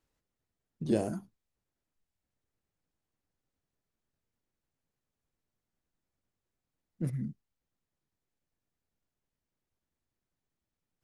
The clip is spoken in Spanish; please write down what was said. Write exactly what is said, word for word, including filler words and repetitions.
Ya. Ujú.